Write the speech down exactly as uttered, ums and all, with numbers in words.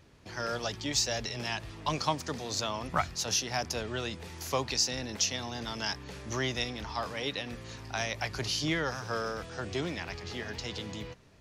her, like you said, in that uncomfortable zone. Right. So she had to really focus in and channel in on that breathing and heart rate, and I, I could hear her, her doing that. I could hear her taking deep